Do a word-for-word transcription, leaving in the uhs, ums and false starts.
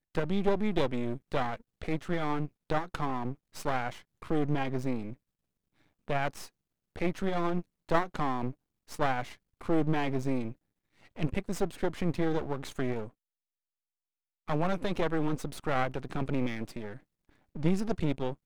w w w dot patreon dot com slash crude magazine. That's patreon dot com slash crude magazine. And pick the subscription tier that works for you. I want to thank everyone subscribed to the Company Man tier. These are the people